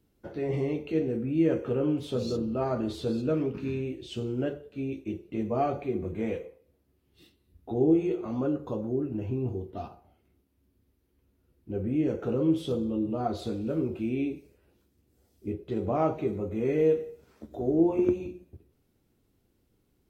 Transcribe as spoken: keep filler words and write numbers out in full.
कहते हैं कि नबी अकरम सल्लल्लाहु अलैहि वसल्लम की सुन्नत की इत्तिबा के बगैर कोई अमल कबूल नहीं होता। नबी अकरम सल्लल्लाहु अलैहि वसल्लम की इत्तिबा के बगैर कोई